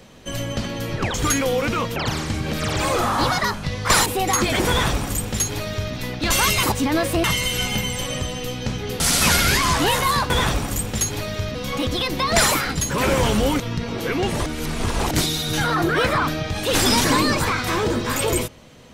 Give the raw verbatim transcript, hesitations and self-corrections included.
一人の俺だ。今だ。完成だ。デルトだ。よっ、こちらのせい。敵がダウンだ。彼はもうでもいいぞ。敵がダウンした。態度だけです。